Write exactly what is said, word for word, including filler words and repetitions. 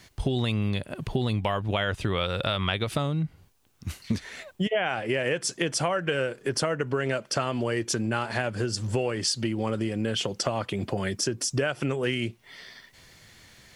pulling pulling barbed wire through a, a megaphone. yeah, yeah, it's it's hard to it's hard to bring up Tom Waits and not have his voice be one of the initial talking points. It's definitely